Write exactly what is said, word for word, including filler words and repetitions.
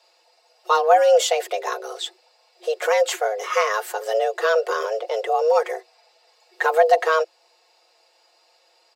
While wearing safety goggles, he transferred half of the new compound into a mortar, covered the compound,